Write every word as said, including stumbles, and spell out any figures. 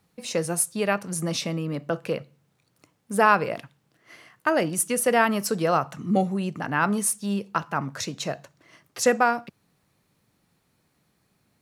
vše zastírat vznešenými plky. Závěr. Ale jistě se dá něco dělat. Mohu jít na náměstí a tam křičet. Třeba